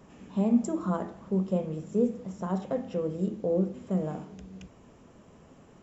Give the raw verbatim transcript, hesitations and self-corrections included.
Hand to heart, who can resist such a jolly old fellow?